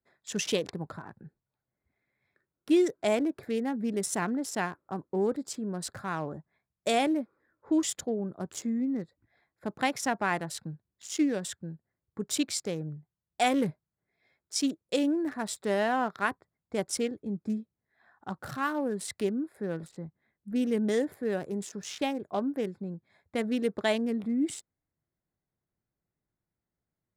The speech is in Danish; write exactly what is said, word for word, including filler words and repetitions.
Socialdemokraten. Gid alle kvinder ville samle sig om otte timers kravet. Alle, hustruen og tynet, fabriksarbejdersken, syersken, butiksdamen, alle. Ti ingen har større ret dertil end de, og kravets gennemførelse ville medføre en social omvæltning, der ville bringe lys